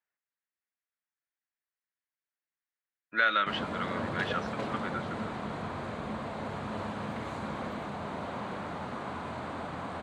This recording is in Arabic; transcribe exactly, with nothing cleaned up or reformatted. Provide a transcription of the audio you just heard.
لا لا، مش الدرجة دي، ماشي اصلا الابيض والاسود.